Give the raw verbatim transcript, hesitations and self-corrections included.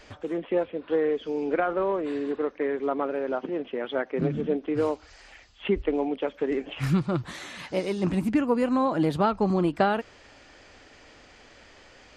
La experiencia siempre es un grado y yo creo que es la madre de la ciencia, o sea que en ese sentido sí tengo mucha experiencia. En principio el Gobierno les va a comunicar